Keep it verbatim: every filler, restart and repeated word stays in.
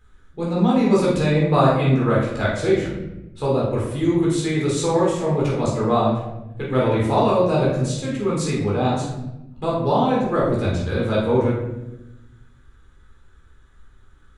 When the money was obtained by indirect taxation, so that but few could see the source from which it must derive, it readily followed that a constituency would ask, not why the representative had voted,